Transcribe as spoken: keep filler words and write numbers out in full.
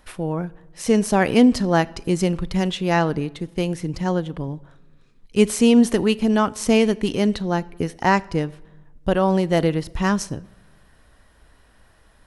For, since our intellect is in potentiality to things intelligible, it seems that we cannot say that the intellect is active, but only that it is passive.